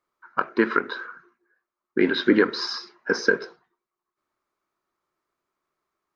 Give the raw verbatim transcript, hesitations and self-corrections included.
are different, Venus Williams has said.